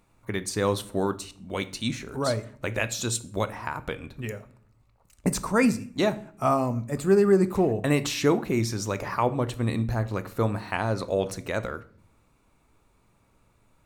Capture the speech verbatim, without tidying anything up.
sales for t- white t-shirts. Right. Like, that's just what happened. Yeah. It's crazy. Yeah. Um, it's really, really cool. And it showcases, like, how much of an impact, like, film has altogether.